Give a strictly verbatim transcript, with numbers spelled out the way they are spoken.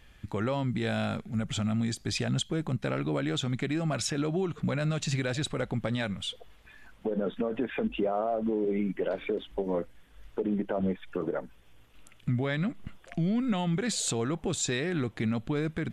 Colombia, una persona muy especial, nos puede contar algo valioso. Mi querido Marcelo Bulc, buenas noches y gracias por acompañarnos. Buenas noches, Santiago, y gracias por, por invitarme a este programa. Bueno, un hombre solo posee lo que no puede perder.